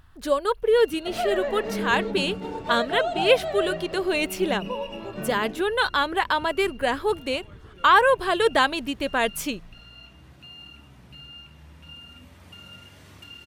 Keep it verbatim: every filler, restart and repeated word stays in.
জনপ্রিয় জিনিসের ওপর ছাড় পেয়ে আমরা বেশ পুলকিত হয়েছিলাম, যার জন্য আমরা আমাদের গ্রাহকদের আরও ভালো দামে দিতে পারছি।